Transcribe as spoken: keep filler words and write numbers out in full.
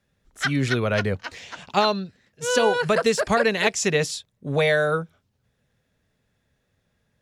It's usually what I do. Um, so, but this part in Exodus where